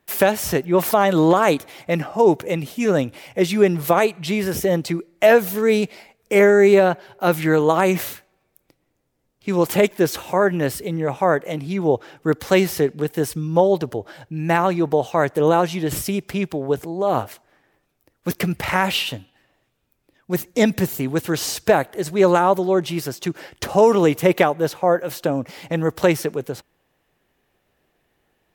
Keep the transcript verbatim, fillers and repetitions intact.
Confess it. You'll find light and hope and healing as you invite Jesus into every area of your life. He will take this hardness in your heart and he will replace it with this moldable, malleable heart that allows you to see people with love, with compassion, with empathy, with respect, as we allow the Lord Jesus to totally take out this heart of stone and replace it with this